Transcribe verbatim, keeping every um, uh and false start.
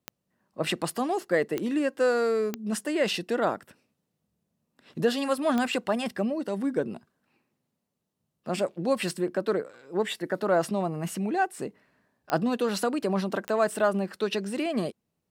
вообще постановка это или это настоящий теракт. И даже невозможно вообще понять, кому это выгодно. Потому что в обществе, которое, в обществе, которое основано на симуляции, одно и то же событие можно трактовать с разных точек зрения.